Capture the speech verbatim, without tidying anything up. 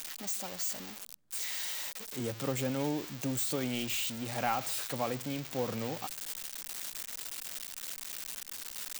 Nestalo se mi. Je pro ženu důstojnější hrát v kvalitním pornu?